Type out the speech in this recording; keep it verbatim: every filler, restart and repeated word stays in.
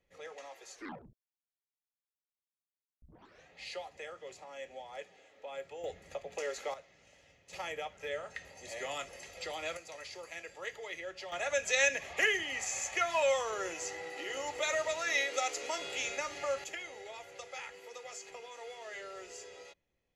Clear one off his shot there, goes high and wide by Bolt. A couple players got tied up there. He's and gone. John Evans on a short-handed breakaway here. John Evans in. He scores! You better believe that's monkey number two off the back for the West Kelowna Warriors.